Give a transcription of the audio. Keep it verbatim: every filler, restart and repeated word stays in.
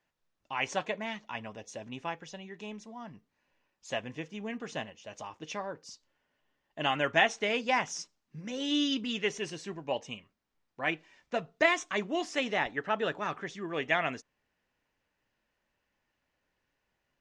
I suck at math. I know that seventy-five percent of your games won. seven fifty win percentage. That's off the charts. And on their best day, yes, maybe this is a Super Bowl team, right? The best, I will say that. You're probably like, wow, Chris, you were really down on this.